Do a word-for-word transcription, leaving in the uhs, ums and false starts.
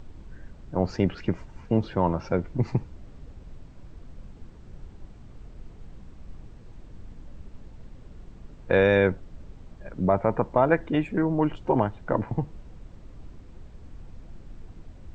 É um simples que funciona, sabe? É batata palha, queijo e o molho de tomate. Acabou.